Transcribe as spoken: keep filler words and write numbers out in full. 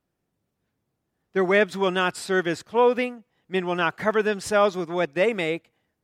Their webs will not serve as clothing. Men will not cover themselves with what they make,